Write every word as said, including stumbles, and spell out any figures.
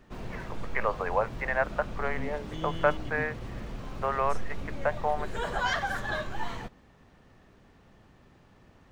Porque los dos igual tienen hartas probabilidades de causarte dolor si es que están como metidos.